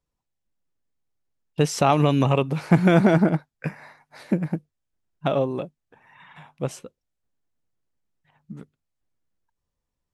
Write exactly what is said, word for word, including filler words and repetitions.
لسه عامله النهارده. اه والله. بس ب-